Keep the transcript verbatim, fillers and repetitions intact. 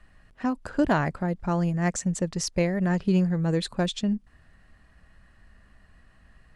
"How could I?" cried Polly in accents of despair, not heeding her mother's question.